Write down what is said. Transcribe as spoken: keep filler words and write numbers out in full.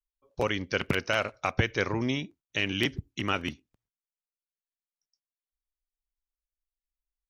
por interpretar a Pete Rooney en Liv y Maddie.